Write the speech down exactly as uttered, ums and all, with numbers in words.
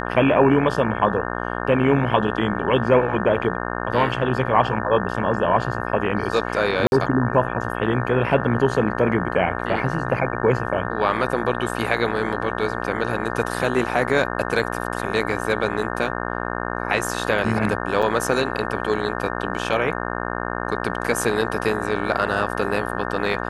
خلي اول يوم مثلا محاضره، تاني يوم محاضرتين، وقعد زود بقى كده. طبعا مش حد بيذاكر عشر محاضرات، بس انا قصدي او عشر صفحات يعني. بالظبط، ايوه ايوه زود صح. كل يوم صفحه صفحتين كده لحد ما توصل للتارجت بتاعك. مم. فحاسس دي حاجه كويسه فعلا. وعامة برضو في حاجة مهمة برضو لازم تعملها، ان انت تخلي الحاجة اتراكتيف، تخليها جذابة، ان انت عايز تشتغل مم. الهدف اللي هو مثلا انت بتقول ان انت الطب الشرعي كنت بتكسل ان انت تنزل، لا انا هفضل نايم في بطانية.